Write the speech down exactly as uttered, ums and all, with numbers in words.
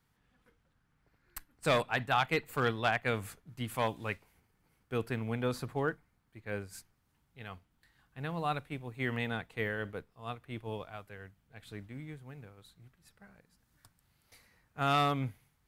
So I dock it for lack of default like built-in Windows support because, you know, I know a lot of people here may not care, but a lot of people out there actually do use Windows. You'd be surprised. Um,